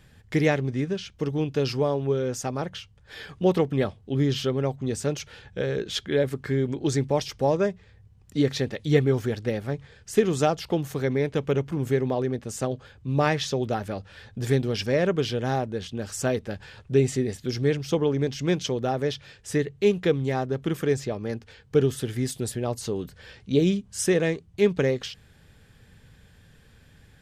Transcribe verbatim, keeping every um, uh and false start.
Criar medidas? Pergunta João uh, Sá Marques. Uma outra opinião. Luís Manuel Cunha Santos uh, escreve que os impostos podem, e acrescenta, e a meu ver devem, ser usados como ferramenta para promover uma alimentação mais saudável, devendo as verbas geradas na receita da incidência dos mesmos sobre alimentos menos saudáveis ser encaminhada preferencialmente para o Serviço Nacional de Saúde e aí serem empregues